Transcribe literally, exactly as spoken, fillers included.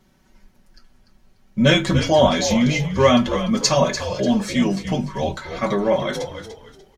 No Comply's unique brand of metallic, horn-fueled punk rock had arrived.